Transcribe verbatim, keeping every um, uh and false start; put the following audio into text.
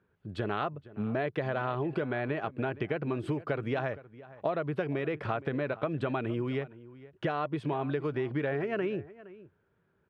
جناب، میں کہہ رہا ہوں کہ میں نے اپنا ٹکٹ منسوخ کر دیا ہے اور ابھی تک میرے کھاتے میں رقم جمع نہیں ہوئی ہے۔ کیا آپ اس معاملے کو دیکھ بھی رہے ہیں یا نہیں؟